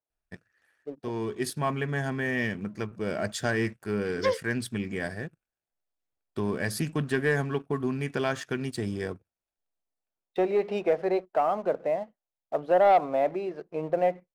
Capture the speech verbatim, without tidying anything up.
बिल्कुल। तो इस मामले में हमें मतलब अच्छा एक रेफरेंस मिल गया है। तो ऐसी कुछ जगह हम लोग को ढूंढनी तलाश करनी चाहिए अब। चलिए ठीक है, फिर एक काम करते हैं। अब जरा मैं भी इंटरनेट